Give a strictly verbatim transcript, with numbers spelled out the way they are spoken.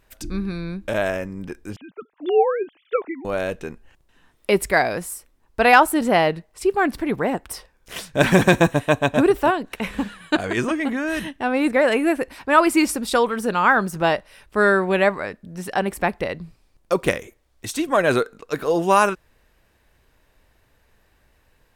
mm-hmm. and the floor is soaking wet, and it's gross. But I also said Steve Martin's pretty ripped. Who would have thunk? I mean, he's looking good. I mean, he's great. Like, he's, I mean, I always see some shoulders and arms, but for whatever, just unexpected. Okay, Steve Martin has a, like a lot of